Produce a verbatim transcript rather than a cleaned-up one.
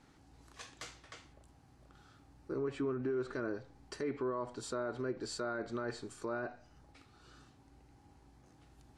Then what you want to do is kind of taper off the sides, make the sides nice and flat.